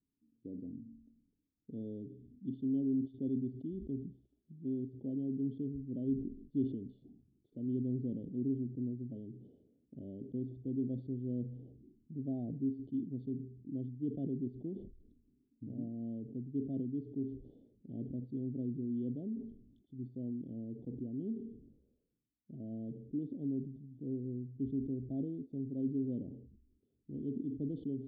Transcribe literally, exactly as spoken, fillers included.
jeden. Jeśli miałbym cztery dyski, to skłaniałbym się w raid dziesięć, czy tam jeden zero, różnie to nazywają. To jest wtedy właśnie, że dwa dyski, znaczy masz dwie pary dysków, te dwie pary dysków pracują w rajdzie jeden, czyli są kopiami, plus one, później te pary są w rajdzie zero. No i podeślę